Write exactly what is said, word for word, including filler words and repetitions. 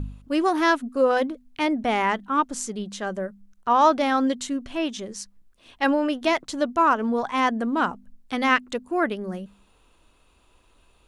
We will have good and bad opposite each other, all down the two pages, and when we get to the bottom we'll add them up and act accordingly.